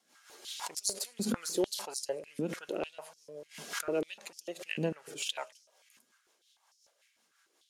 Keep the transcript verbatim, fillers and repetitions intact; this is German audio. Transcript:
Der Position des Kommissionspräsidenten wird mit einer vom Parlament geprägten Ernennung verstärkt.